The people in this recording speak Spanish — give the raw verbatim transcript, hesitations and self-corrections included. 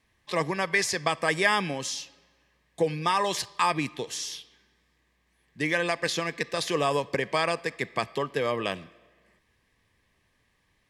Algunas veces batallamos con malos hábitos. Dígale a la persona que está a su lado: prepárate que el pastor te va a hablar.